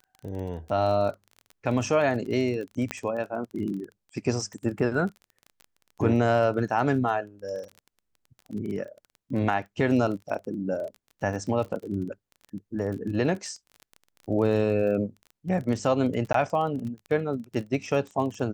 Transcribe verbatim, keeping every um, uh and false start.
امم. فكان مشروع يعني ايه ديب شويه، فاهم، في في قصص كتير كده. امم. كنا بنتعامل مع ال يعني مع الكيرنل بتاعت ال بتاعت اسمه ده بتاعت ال- ال- اللينكس. و يعني بنستخدم، انت عارف طبعا ان الكيرنل بتديك شويه فانكشنز